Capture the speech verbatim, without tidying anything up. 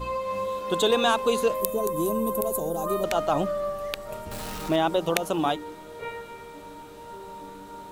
तो चलिए मैं आपको इस गेम में थोड़ा सा और आगे बताता हूँ। मैं यहाँ पे थोड़ा सा माइक